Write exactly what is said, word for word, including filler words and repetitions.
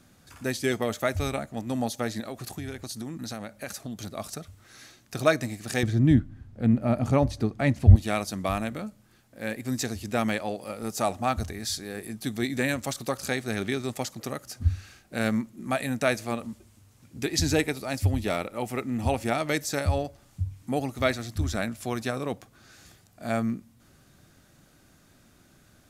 deze jeugdbouwers kwijt willen raken. Want nogmaals, wij zien ook het goede werk wat ze doen. En daar zijn we echt honderd procent achter. Tegelijk denk ik, we geven ze nu een, uh, een garantie tot eind volgend jaar dat ze een baan hebben. Uh, ik wil niet zeggen dat je daarmee al uh, dat zaligmakend is. Uh, natuurlijk wil iedereen een vast contract geven, de hele wereld wil een vast contract. Um, maar in een tijd van... Er is een zekerheid tot eind volgend jaar. Over een half jaar weten zij al mogelijkerwijs waar ze toe zijn voor het jaar erop. Um,